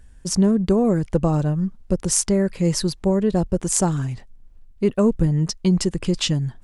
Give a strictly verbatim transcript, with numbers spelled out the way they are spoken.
There was no door at the bottom, but the staircase was boarded up at the side. It opened into the kitchen.